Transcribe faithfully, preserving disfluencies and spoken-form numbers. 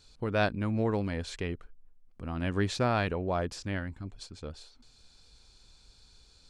for that no mortal may escape, but on every side a wide snare encompasses us.